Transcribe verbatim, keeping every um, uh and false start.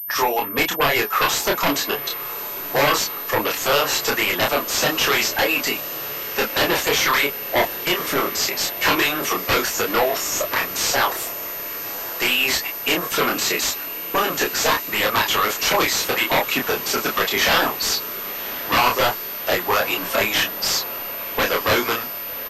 drawn midway across the continent, was, from the first to the eleventh centuries A D, the beneficiary of influences coming from both the north and south. These influences weren't exactly a matter of choice for the occupants of the British Isles. Rather, they were invasions, whether Roman,